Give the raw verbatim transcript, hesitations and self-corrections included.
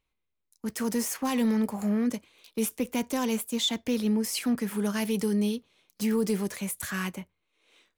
Autour de soi, le monde gronde, les spectateurs laissent échapper l'émotion que vous leur avez donnée du haut de votre estrade.